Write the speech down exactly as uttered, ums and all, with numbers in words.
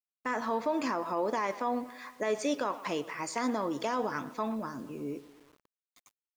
八號風球好大風，荔枝角琵琶山路而家橫風橫雨。